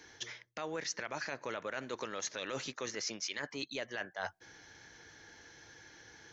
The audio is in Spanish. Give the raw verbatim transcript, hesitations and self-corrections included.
Powers trabaja colaborando con los zoológicos de Cincinnati y Atlanta.